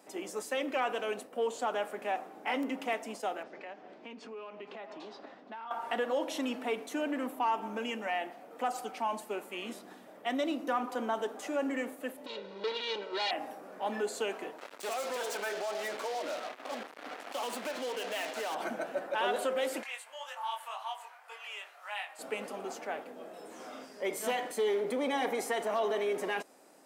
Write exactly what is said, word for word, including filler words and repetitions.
He's the same guy that owns Porsche South Africa and Ducati South Africa, hence we're on Ducatis. Now, at an auction, he paid two hundred five million rand plus the transfer fees, and then he dumped another two hundred fifty million rand on the circuit. Just, so just to make one new corner? Um, that was a bit more than that, yeah. um, so basically, it's more than half a, half a billion rand spent on this track. It's set to, do we know if it's set to hold any international